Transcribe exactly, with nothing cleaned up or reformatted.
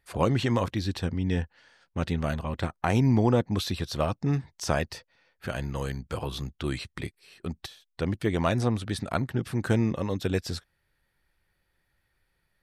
freue mich immer auf diese Termine. Martin Weinrauter, ein Monat musste ich jetzt warten, Zeit für einen neuen Börsendurchblick. Und damit wir gemeinsam so ein bisschen anknüpfen können an unser letztes